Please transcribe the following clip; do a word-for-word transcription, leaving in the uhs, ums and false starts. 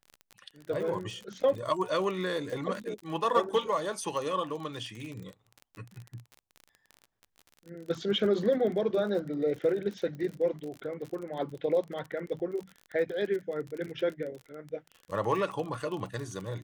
انت ايوه، فاهم مش بالظبط. او او ال- الم- المدرج مش كله عيال صغيره اللي هم الناشئين يعني. بس مش هنظلمهم برضه، يعني الفريق لسه جديد برضه، والكلام ده كله مع البطولات مع الكلام ده كله هيتعرف وهيبقى ليه مشجع والكلام ده. وانا بقول لك هم خدوا مكان الزمالك.